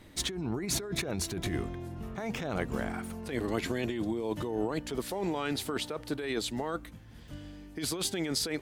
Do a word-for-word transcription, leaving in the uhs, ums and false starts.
Christian Research Institute. Hank Hanegraaff. Thank you very much, Randy. We'll go right to the phone lines. First up today is Mark. He's listening in Saint